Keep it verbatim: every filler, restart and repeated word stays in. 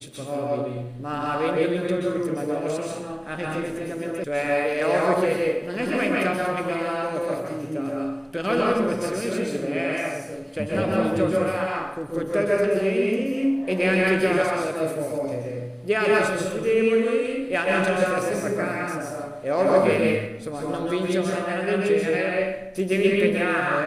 ma avendo vinto l'ultima grossa artisticamente, cioè è ovvio che non è che va in campo a regalare la partita, però le motivazioni sono diverse, cioè Napoli giocherà con coltello tra i denti ed è anche già la squadra più forte, gli altri sono più deboli e hanno già la stessa vacanza. È ovvio che insomma non vince una gara del genere, ti devi impegnare